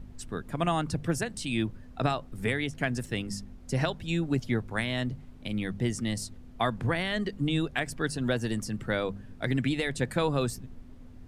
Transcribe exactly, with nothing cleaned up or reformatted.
We're coming on to present to you about various kinds of things to help you with your brand and your business. Our brand new experts in residence and pro are going to be there to co-host